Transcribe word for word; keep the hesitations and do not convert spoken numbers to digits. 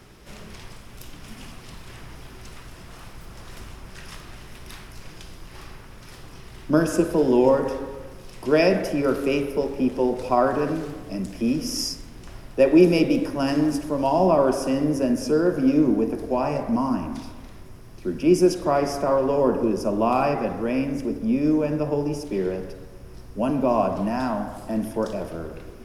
Merciful Lord, grant to your faithful people pardon and peace, that we may be cleansed from all our sins and serve you with a quiet mind. Through Jesus Christ our Lord, who is alive and reigns with you and the Holy Spirit, one God, now and forever.